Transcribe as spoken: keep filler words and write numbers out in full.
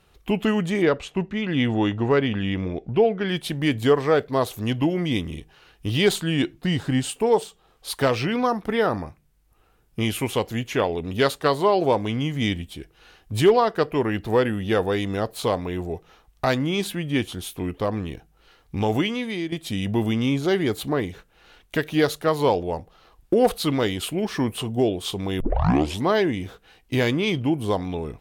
Тут иудеи обступили его и говорили ему: «Долго ли тебе держать нас в недоумении? Если ты Христос, скажи нам прямо». Иисус отвечал им: «Я сказал вам, и не верите. Дела, которые творю я во имя Отца моего, они свидетельствуют о мне. Но вы не верите, ибо вы не из овец моих. Как я сказал вам, овцы мои слушаются голоса моего, знаю их, и они идут за мною.